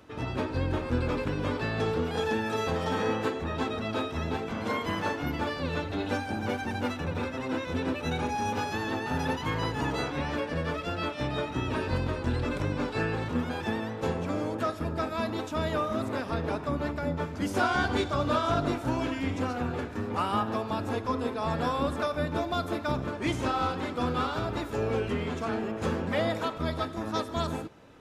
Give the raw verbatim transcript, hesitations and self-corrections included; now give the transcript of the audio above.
Pisati tonati felicia, apto mazzeco de gano, scaveto mazzeca, pisati tonati felicia, me ha preso tu has mas.